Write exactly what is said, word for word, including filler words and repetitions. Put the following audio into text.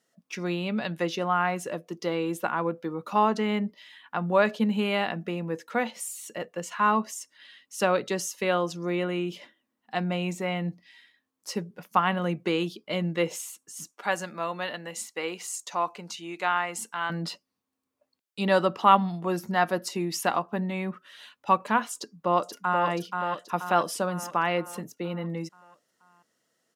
dream and visualize of the days that I would be recording and working here and being with Chris at this house. So it just feels really amazing to finally be in this present moment and this space talking to you guys. And you know, the plan was never to set up a new podcast, but, but I but have felt so inspired uh, since being in New Zealand.